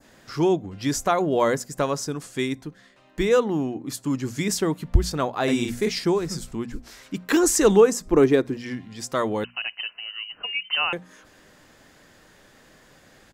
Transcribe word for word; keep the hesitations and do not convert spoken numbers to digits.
jogo de Star Wars que estava sendo feito pelo estúdio Visceral, que por sinal a E A fechou esse estúdio e cancelou esse projeto de, de Star Wars.